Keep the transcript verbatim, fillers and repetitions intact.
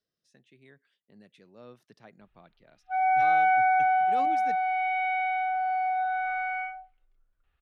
sent you here and that you love the Tighten Up podcast. Um, you know who's the